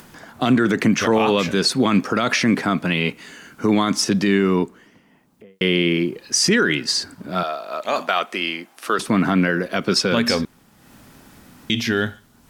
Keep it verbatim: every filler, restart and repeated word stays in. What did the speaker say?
under the control of this one production company who wants to do a series uh, oh. about the first one hundred episodes. Like a major